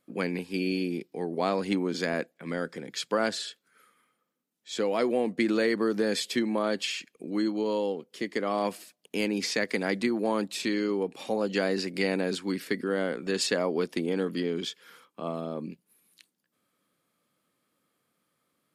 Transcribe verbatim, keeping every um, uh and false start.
when he or while he was at American Express. So I won't belabor this too much. We will kick it off any second. I do want to apologize again as we figure out this out with the interviews. Um,